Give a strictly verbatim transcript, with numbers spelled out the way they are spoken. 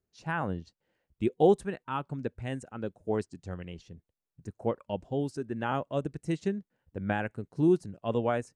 challenged, the ultimate outcome depends on the court's determination. If the court upholds the denial of the petition, the matter concludes, and otherwise,